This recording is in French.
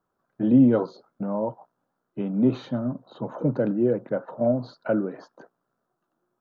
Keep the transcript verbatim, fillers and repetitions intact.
Liers-Nord et Neschin sont frontaliers avec la France à l'ouest.